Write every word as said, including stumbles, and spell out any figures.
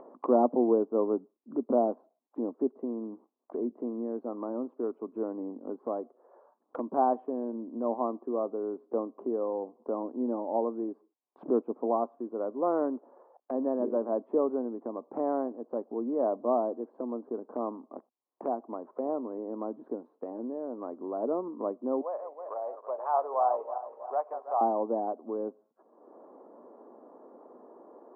grapple with over the past, you know, fifteen to eighteen years on my own spiritual journey. It's like compassion, no harm to others, don't kill, don't, you know, all of these spiritual philosophies that I've learned. And then as I've had children and become a parent, it's like, well, yeah, but if someone's going to come attack my family, am I just going to stand there and, like, let them? Like, no way, right? But how do I reconcile that with